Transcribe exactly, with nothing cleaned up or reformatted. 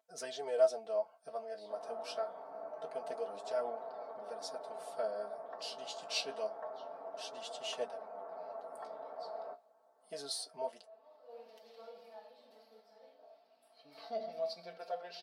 Zajrzymy razem do Ewangelii Mateusza, do piątego rozdziału, wersetów trzydzieści trzy do trzydziestu siedmiu. Jezus mówi... Nós interpretamos